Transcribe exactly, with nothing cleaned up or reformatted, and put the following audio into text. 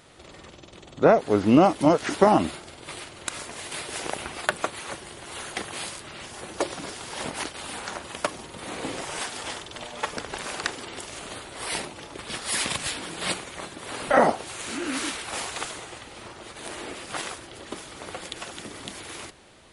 That was not much fun.